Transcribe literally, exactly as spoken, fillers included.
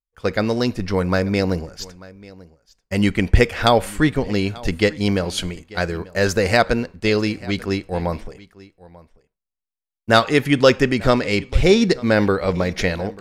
Click on the link to join my mailing list. And you can pick how frequently to get emails from me, either as they happen, daily, weekly, or monthly. Now, if you'd like to become a paid member of my channel,